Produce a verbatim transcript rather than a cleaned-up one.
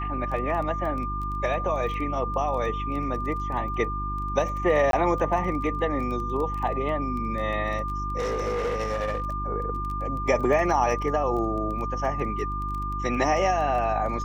نخليها مثلا تلاتة وعشرين أربعة وعشرين، ما تزيدش عن كده. بس انا متفهم جدا ان الظروف حاليا جبرانه على كده، ومتفهم جدا. في النهايه